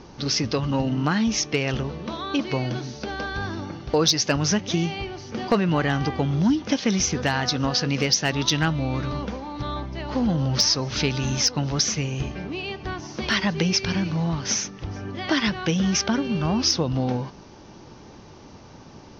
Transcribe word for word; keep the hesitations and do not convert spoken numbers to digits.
Tudo se tornou mais belo e bom. Hoje estamos aqui, comemorando com muita felicidade o nosso aniversário de namoro. Como sou feliz com você! Parabéns para nós! Parabéns para o nosso amor!